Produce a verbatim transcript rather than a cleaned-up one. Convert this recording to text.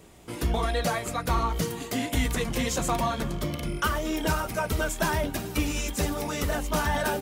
Burn the lights like off. He eating Keisha salmon. I ain't not got no style. Eating with a smile.